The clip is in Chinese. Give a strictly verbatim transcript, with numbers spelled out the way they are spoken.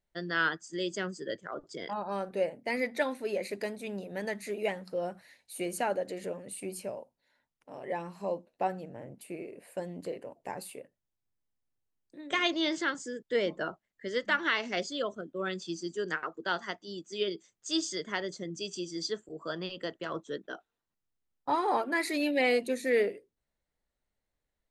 呐之类这样子的条件。嗯嗯，对，但是政府也是根据你们的志愿和学校的这种需求，呃，然后帮你们去分这种大学。嗯概念上是对的，可是当然还是有很多人其实就拿不到他第一志愿，即使他的成绩其实是符合那个标准的。哦，那是因为就是